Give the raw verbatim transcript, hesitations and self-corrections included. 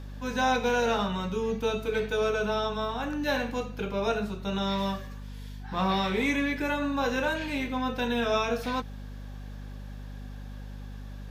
उजागर राम दूत अतुलित बलधामा अंजन पुत्र पवन सुत नामा महावीर विक्रम बजरंगी कुमत निवार समत